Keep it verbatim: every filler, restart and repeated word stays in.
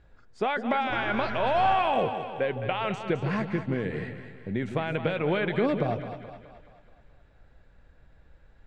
Suck my mu- Oh! They bounced it back at me. I need to find a better way to go about it.